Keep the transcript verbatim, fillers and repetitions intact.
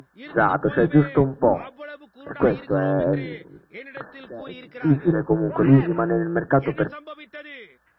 Esatto, cioè giusto un po'. E questo è difficile comunque, lui rimane nel mercato per